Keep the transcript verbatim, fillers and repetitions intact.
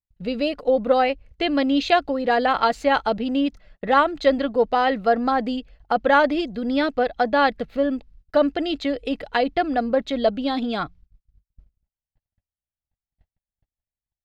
विवेक ओबेराय ते मनीशा कोइराला आसेआ अभिनीत रामचन्द्र गोपाल वर्मा दी अपराधी दुनिया पर अधारत फिल्म कंपनी च इक आइटम नंबर च लब्भियां हियां।